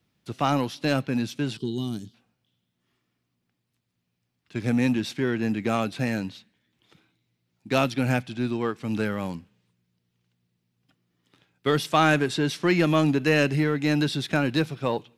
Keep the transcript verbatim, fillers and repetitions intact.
the final step in his physical life, to commend his spirit into God's hands. God's going to have to do the work from there on. Verse five, it says, free among the dead. Here again, this is kind of difficult.